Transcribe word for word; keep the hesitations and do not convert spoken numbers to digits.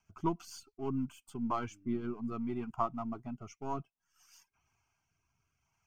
Clubs und zum Beispiel unser Medienpartner Magenta Sport.